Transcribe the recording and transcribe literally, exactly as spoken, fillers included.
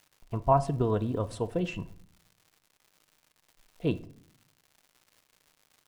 Impossibility of solvation. eight.